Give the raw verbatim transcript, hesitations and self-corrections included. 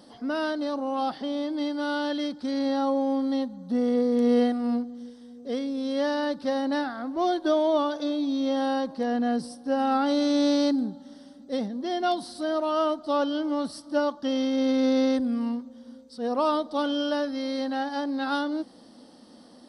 الرحمن الرحيم مالك يوم الدين إياك نعبد وإياك نستعين اهدنا الصراط المستقيم صراط الذين أنعمت